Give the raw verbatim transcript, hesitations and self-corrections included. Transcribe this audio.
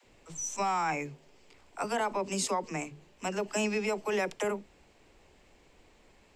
Five. अगर आप अपनी शॉप में मतलब कहीं भी भी आपको लैपटॉप